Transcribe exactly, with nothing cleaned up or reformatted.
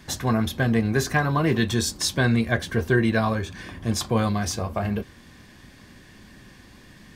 When I'm spending this kind of money to just spend the extra thirty dollars and spoil myself. I end up